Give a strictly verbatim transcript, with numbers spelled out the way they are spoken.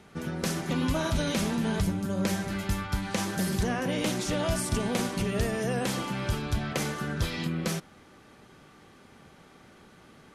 Your mother, you never know, and daddy just don't care.